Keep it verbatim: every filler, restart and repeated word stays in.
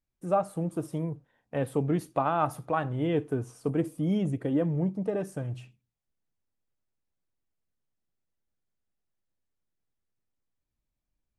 esses assuntos assim, é, sobre o espaço, planetas, sobre física, e é muito interessante.